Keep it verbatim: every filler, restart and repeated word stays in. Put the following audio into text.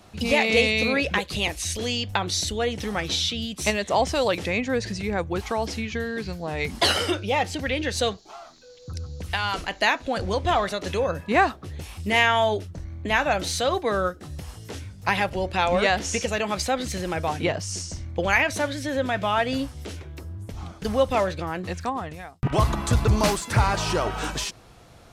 Yeah, day three, I can't sleep. I'm sweating through my sheets. And it's also, like, dangerous because you have withdrawal seizures and, like... yeah, it's super dangerous. So, um, at that point, willpower's out the door. Yeah. Now, now that I'm sober, I have willpower. Yes. Because I don't have substances in my body. Yes. But when I have substances in my body, the willpower's gone. It's gone, yeah. Welcome to the Most High Show.